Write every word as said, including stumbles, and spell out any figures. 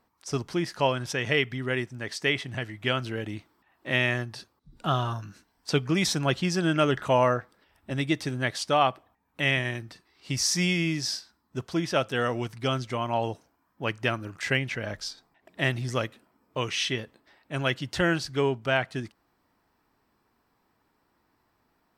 So the police call in and say, hey, be ready at the next station. Have your guns ready. And um, so Gleason, like he's in another car and they get to the next stop and he sees the police out there with guns drawn all like down the train tracks. And he's like, oh shit. And like he turns to go back to the